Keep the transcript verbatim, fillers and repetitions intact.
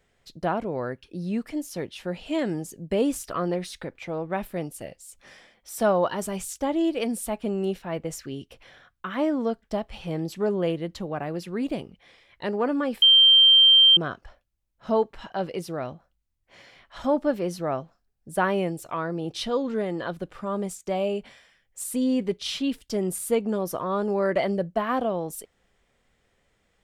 dot org, you can search for hymns based on their scriptural references. So as I studied in Second Nephi this week, I looked up hymns related to what I was reading, and one of my f- came up, Hope of Israel. Hope of Israel, Zion's army, children of the promised day, see the chieftain signals onward and the battles